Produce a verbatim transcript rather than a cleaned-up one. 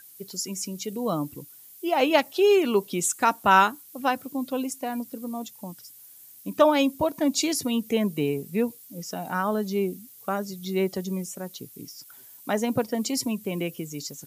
em sentido amplo. E aí aquilo que escapar vai para o controle externo do Tribunal de Contas. Então, é importantíssimo entender, viu? Isso é a aula de quase direito administrativo, isso. Mas é importantíssimo entender que existe essa